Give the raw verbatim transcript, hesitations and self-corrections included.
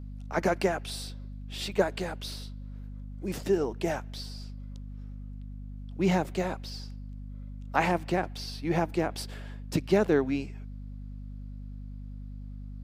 I got gaps. She got gaps. We fill gaps. We have gaps. I have gaps. You have gaps. Together we